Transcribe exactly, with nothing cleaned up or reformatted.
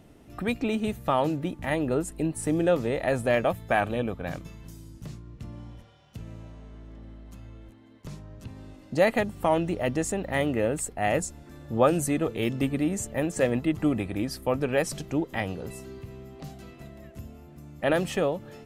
Quickly he found the angles in similar way as that of parallelogram. Jack had found the adjacent angles as one hundred eight degrees and seventy-two degrees for the rest two angles. And I'm sure